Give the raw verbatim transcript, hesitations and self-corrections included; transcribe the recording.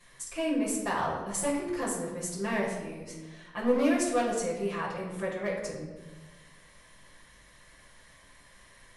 came Miss Bell, a second cousin of Mister Merrithew's, and the nearest relative he had in Fredericton.